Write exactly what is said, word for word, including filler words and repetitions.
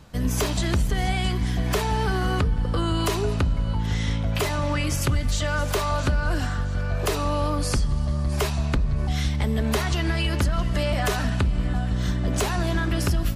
And such a thing, ooh, can we switch up all the rules and imagine a utopia? Darling, I'm just so